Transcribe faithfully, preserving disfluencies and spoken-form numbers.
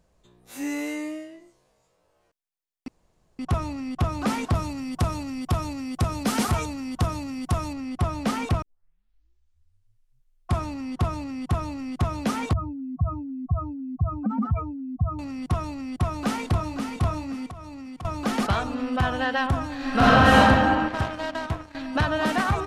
Bum ba da da dum, ba da dum, ba da da dum,